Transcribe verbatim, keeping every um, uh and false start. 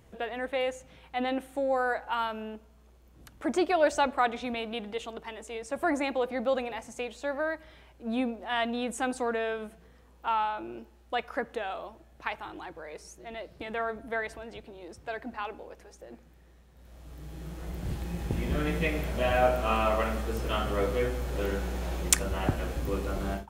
that interface. And then for um, particular sub-projects, you may need additional dependencies. So for example, if you're building an S S H server, you uh, need some sort of um, like crypto Python libraries. And it, you know, there are various ones you can use that are compatible with Twisted. Do you know anything about uh, running Twisted on Heroku? Or have you done that? Have people done that?